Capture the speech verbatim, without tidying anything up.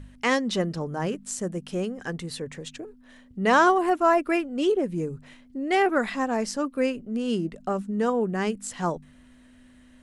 "And, gentle knight," said the king unto Sir Tristram, "now have I great need of you. Never had I so great need of no knight's help."